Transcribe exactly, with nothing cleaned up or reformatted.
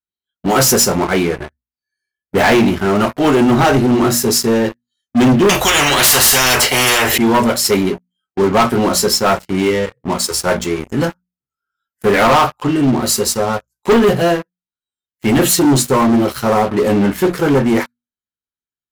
مؤسسة معينة بعينها ونقول أنه هذه المؤسسة من دون كل المؤسسات هي في وضع سيء والباقي المؤسسات هي مؤسسات جيدة. لا، في العراق كل المؤسسات كلها في نفس المستوى من الخراب، لأن الفكر الذي